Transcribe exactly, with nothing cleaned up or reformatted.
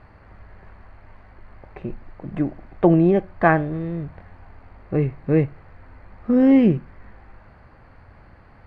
โอเคอยู่ตรงนี้ละกันเฮ้ยเฮ้ยเฮ้ย